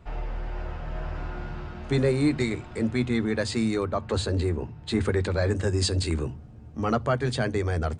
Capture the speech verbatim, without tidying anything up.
പിന്നെ ഈ deal N P T വിയുടെ CEO doctor സഞ്ജീവും chief editor Arundhati സഞ്ജീവും മണപ്പാട്ടിൽ ചാണ്ടിയുമായി നടത്തി.